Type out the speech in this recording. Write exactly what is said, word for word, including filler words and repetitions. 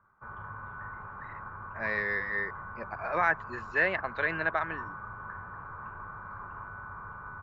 آه، ابعت ازاي؟ عن طريق ان انا بعمل